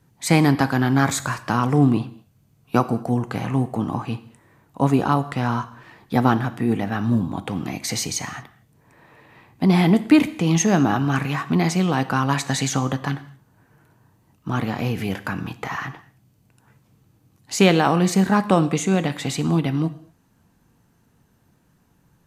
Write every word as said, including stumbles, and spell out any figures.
Seinän takana narskahtaa lumi. Joku kulkee luukun ohi. Ovi aukeaa ja vanha pyylevä mummo tunneiksi sisään. Menehän nyt pirttiin syömään, Marja. Minä sillä aikaa lastasi soudatan. Marja ei virka mitään. Siellä olisi ratompi syödäksesi muiden mukaan.